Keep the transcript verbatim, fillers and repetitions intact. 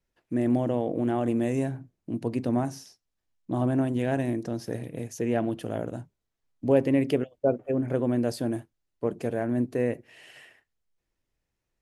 Me demoro una hora y media, un poquito más, más o menos en llegar, entonces eh, sería mucho, la verdad. Voy a tener que preguntarte unas recomendaciones, porque realmente